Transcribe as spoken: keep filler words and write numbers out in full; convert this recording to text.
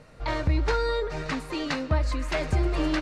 Everyone can see what you said to me.